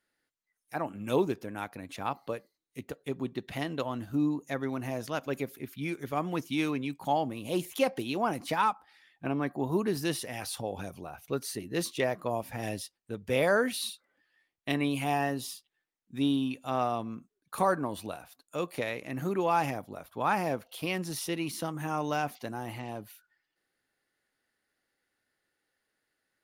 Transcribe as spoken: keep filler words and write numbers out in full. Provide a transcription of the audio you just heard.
I don't know that they're not going to chop, but it it would depend on who everyone has left. Like if if you if I'm with you and you call me, hey Skippy, you want to chop? And I'm like, well, who does this asshole have left? Let's see. This jackoff has the Bears, and he has the um, Cardinals left. Okay, and who do I have left? Well, I have Kansas City somehow left, and I have